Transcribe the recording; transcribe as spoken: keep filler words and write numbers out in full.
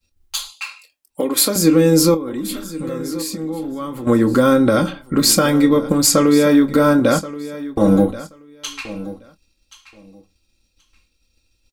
Olusozi lw'Enzooli nga lwe lusinga obuwanvu mu Uganda lusangibwa ku nsalo ya Uganda Congo.